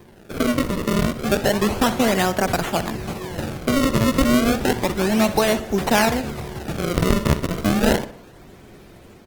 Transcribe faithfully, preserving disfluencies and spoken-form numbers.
el aprendizaje de la otra persona. Porque uno puede escuchar